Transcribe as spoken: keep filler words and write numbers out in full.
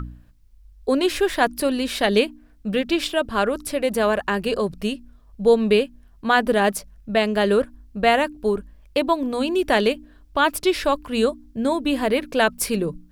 ঊনিশশো সাতচল্লিশ সালে ব্রিটিশরা ভারত ছেড়ে যাওয়ার আগে অবধি বোম্বে, মাদ্রাজ, ব্যাঙ্গালোর, ব্যারাকপুর এবং নৈনিতালে পাঁচটি সক্রিয় নৌবিহারের ক্লাব ছিল।